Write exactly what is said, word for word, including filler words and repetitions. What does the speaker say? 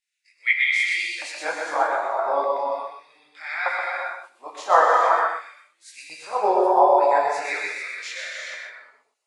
We can see this just right along the path. Look sharp. See trouble following us here.